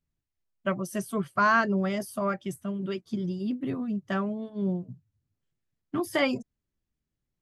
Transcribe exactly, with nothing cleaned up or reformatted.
Para você surfar, não é só a questão do equilíbrio, então, não sei.